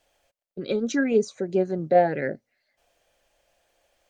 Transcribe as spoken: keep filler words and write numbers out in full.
An injury is forgiven better.